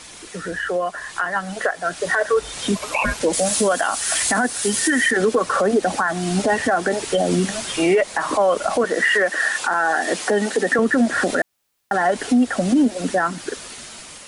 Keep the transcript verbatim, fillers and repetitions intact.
就是说啊，让您转到其他州去做工作的。然后其次是，如果可以的话，你应该是要跟呃移民局，然后或者是啊、呃、跟这个州政府来批同意您这样子。